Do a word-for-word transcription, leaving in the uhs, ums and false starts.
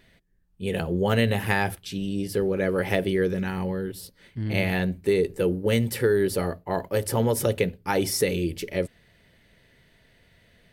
you know, one and a half G's or whatever heavier than ours. Mm. And the, the winters are, are, it's almost like an ice age. Every,